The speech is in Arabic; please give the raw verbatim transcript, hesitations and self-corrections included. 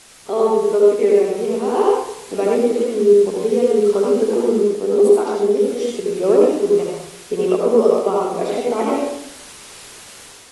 بالظبط كده نديها وبعدين نبتدي نفضيها الخليط الاول من النص عشان نفرش في الجوانب كلها، يعني يبقى كله قطع مبقاش حته عاليه